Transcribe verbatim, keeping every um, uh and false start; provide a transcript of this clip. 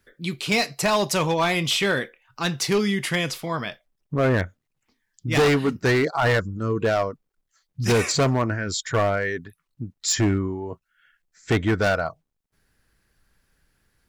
you can't tell it's a Hawaiian shirt until you transform it. Well, yeah. yeah. They would. They. I have no doubt that someone has tried to figure that out.